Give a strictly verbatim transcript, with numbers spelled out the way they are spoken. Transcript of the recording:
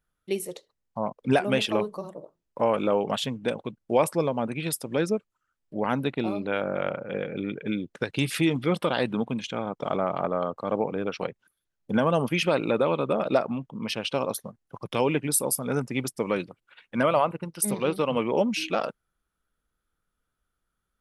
ليزر. اه لا اللي هو ماشي، مقوي لو الكهرباء. اه لو عشان ده كنت، واصلا لو ما عندكيش استابلايزر وعندك ال اه. ال- التكييف فيه انفرتر، عادي ممكن نشتغل على على كهرباء قليله شويه. انما لو ما فيش بقى لا ده ولا ده، لا ممكن مش هشتغل اصلا. فكنت هقول لك لسه اصلا لازم تجيب استابلايزر. انما لو عندك انت امم. استابلايزر وما بيقومش، لا